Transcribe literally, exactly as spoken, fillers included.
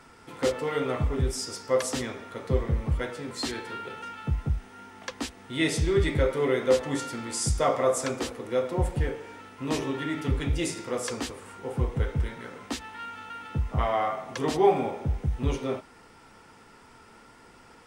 в которой находится спортсмен, которому мы хотим все это дать. Есть люди, которые, допустим, из ста процентов подготовки нужно уделить только десять процентов О Ф П, к примеру, а другому нужно